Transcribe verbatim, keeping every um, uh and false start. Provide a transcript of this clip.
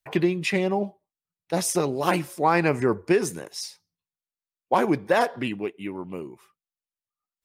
marketing channel. That's the lifeline of your business. Why would that be what you remove?